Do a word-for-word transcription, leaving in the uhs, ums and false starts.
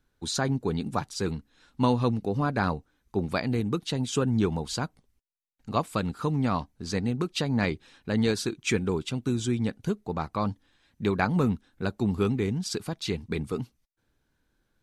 xanh của những vạt rừng, màu hồng của hoa đào cùng vẽ nên bức tranh xuân nhiều màu sắc. Góp phần không nhỏ dệt nên bức tranh này là nhờ sự chuyển đổi trong tư duy nhận thức của bà con. Điều đáng mừng là cùng hướng đến sự phát triển bền vững.